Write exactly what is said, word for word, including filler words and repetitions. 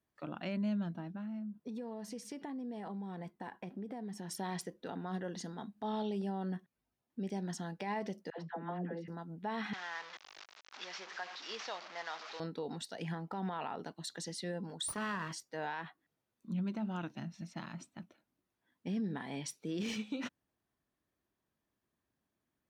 olla enemmän tai vähemmän? Joo, siis sitä nimenomaan, että, että miten mä saan säästettyä mahdollisimman paljon, miten mä saan käytettyä sitä mahdollisimman vähän. Ja sitten kaikki isot menot tuntuu musta ihan kamalalta, koska se syö mun säästöä. Ja mitä varten sä säästät? En mä edes tiedä.